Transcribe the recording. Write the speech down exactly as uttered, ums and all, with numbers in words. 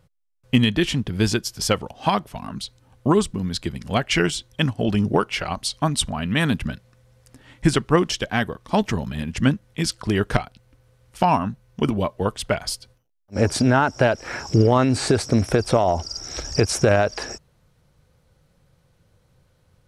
In addition to visits to several hog farms, Roseboom is giving lectures and holding workshops on swine management. His approach to agricultural management is clear-cut. Farm with what works best. It's not that one system fits all. It's that